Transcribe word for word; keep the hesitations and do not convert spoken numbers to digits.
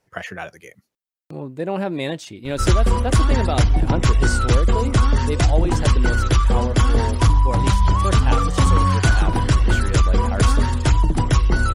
pressured out of the game. Well, they don't have mana cheat. You know, so that's that's the thing about Hunter. Historically, they've always had the most powerful, or at least first half, let's just say the first half of the history of like Hearthstone.